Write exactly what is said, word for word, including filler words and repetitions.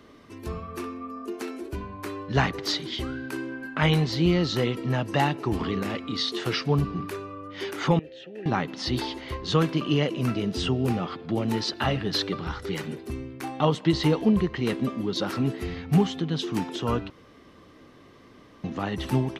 Leipzig. Ein sehr seltener Berggorilla ist verschwunden. Vom Zoo Leipzig sollte er in den Zoo nach Buenos Aires gebracht werden. Aus bisher ungeklärten Ursachen musste das Flugzeug Waldnot